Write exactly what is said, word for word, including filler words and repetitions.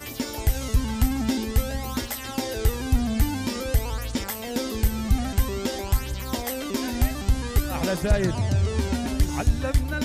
أحلى زايد علمنا